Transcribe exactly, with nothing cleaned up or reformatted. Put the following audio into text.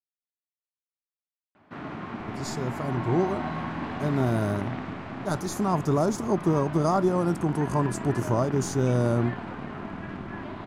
Het is uh, fijn om te horen. En uh, ja, het is vanavond te luisteren op de, op de radio en het komt ook gewoon op Spotify. Dus uh,